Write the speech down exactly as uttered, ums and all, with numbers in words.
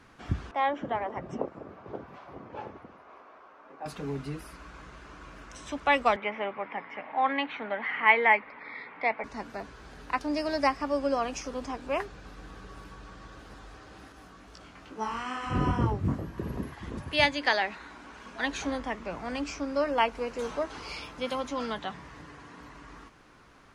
তেরোশো টাকা থাকছে। সুপার গর্জিয়াসের উপর থাকছে, অনেক সুন্দর হাইলাইট টাইপের থাকবে। এখন যেগুলো দেখাবো ওগুলো অনেক সুন্দর থাকবে। ওয়াও, পেঁয়াজি কালার, অনেক সুন্দর থাকবে, অনেক সুন্দর লাইট ওয়েটের উপর। যেটা হচ্ছে অন্যটা